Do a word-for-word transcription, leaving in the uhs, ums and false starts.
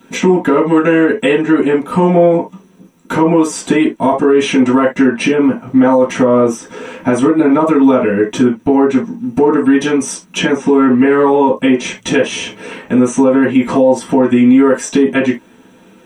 National Governor Andrew M. Cuomo, Cuomo's State Operation Director Jim Malatraz has written another letter to the Board of, Board of Regents Chancellor Merrill H. Tisch. In this letter, he calls for the New York State Education